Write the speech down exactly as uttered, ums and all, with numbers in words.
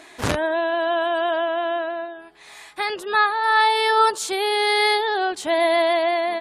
and my own children.